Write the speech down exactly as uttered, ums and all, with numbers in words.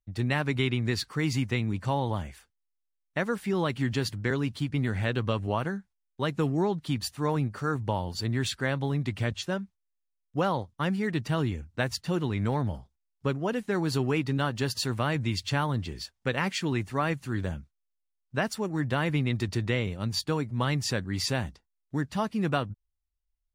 to navigating this crazy thing we call life. Ever feel like you're just barely keeping your head above water? Like the world keeps throwing curveballs and you're scrambling to catch them? Well, I'm here to tell you, that's totally normal. But what if there was a way to not just survive these challenges, but actually thrive through them? That's what we're diving into today on Stoic Mindset Reset. We're talking about